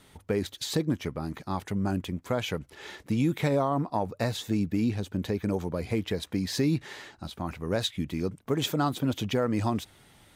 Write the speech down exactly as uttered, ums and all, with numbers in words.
based Signature Bank after mounting pressure. The U K arm of S V B has been taken over by H S B C as part of a rescue deal. British Finance Minister Jeremy Hunt